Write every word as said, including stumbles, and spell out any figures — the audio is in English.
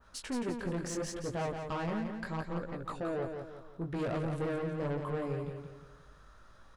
Street could exist without iron, copper, and coal would be of a very low grade.